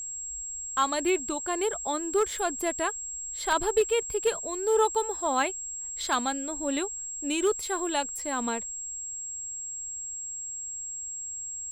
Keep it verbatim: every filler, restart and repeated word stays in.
আমাদের দোকানের অন্দরসজ্জাটা স্বাভাবিকের থেকে অন্যরকম হওয়ায় সামান্য হলেও নিরুৎসাহ লাগছে আমার।